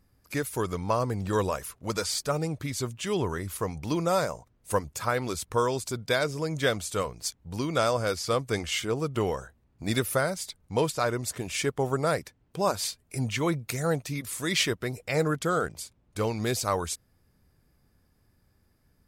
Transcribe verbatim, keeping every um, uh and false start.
Gift for the mom in your life with a stunning piece of jewelry from Blue Nile. From timeless pearls to dazzling gemstones, Blue Nile has something she'll adore. Need it fast? Most items can ship overnight. Plus, enjoy guaranteed free shipping and returns. Don't miss our